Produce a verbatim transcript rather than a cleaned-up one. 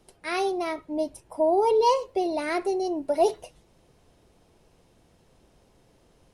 einer mit Kohle beladenen Brick.